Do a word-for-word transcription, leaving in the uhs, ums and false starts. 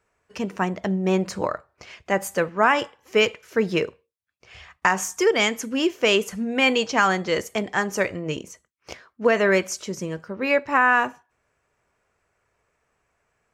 you can find a mentor that's the right fit for you. As students, we face many challenges and uncertainties, whether it's choosing a career path,